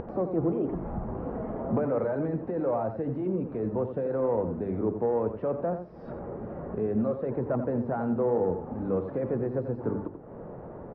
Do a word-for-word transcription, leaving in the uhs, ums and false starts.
socio jurídica. Bueno, realmente lo hace Jimmy, que es vocero del grupo Chotas. Eh, no sé qué están pensando los jefes de esas estructuras.